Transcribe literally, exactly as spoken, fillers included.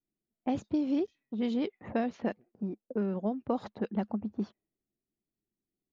S P V G G Firth qui euh, remporte la compétition.